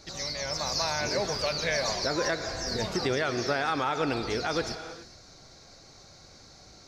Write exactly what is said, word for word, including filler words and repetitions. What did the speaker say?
一场尔嘛嘛，我无专车哦。抑个抑，这场也唔知，啊嘛还佫两场，啊佫一。